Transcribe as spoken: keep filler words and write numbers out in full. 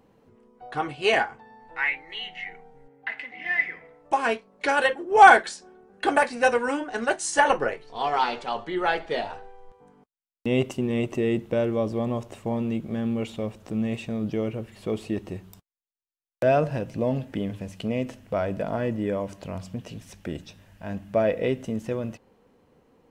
Come here. I need you. I can hear you. By God, it works! Come back to the other room and let's celebrate. Alright, I'll be right there. In eighteen eighty-eight, Bell was one of the founding members of the National Geographic Society. Bell had long been fascinated by the idea of transmitting speech, and by eighteen seventy